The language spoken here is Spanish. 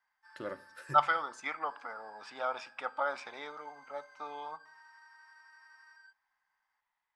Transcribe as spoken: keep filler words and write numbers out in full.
Claro. Está feo decirlo, pero sí, ahora sí que apaga el cerebro un rato.